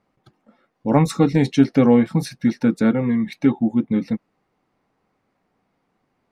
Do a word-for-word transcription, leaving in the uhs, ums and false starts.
Уран зохиолын хичээл дээр уяхан сэтгэлтэй зарим эмэгтэй хүүхэд нөлөөлнө.